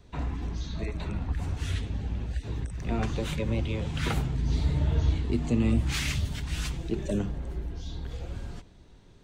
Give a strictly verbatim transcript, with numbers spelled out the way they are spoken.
यहाँ तक है मेरी इतने इतना